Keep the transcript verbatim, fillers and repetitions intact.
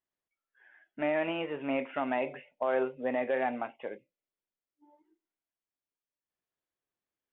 Mayonnaise is made from eggs, oil, vinegar and mustard.